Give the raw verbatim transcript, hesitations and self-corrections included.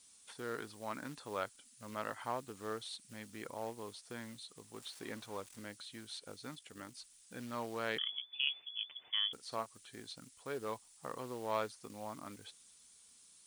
If there is one intellect, no matter how diverse may be all those things of which the intellect makes use as instruments, in no way that Socrates and Plato are otherwise than one understanding.